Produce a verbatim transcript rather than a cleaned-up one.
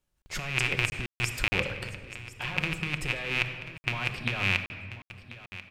trying to get his business to work. I have with me today Mike Young.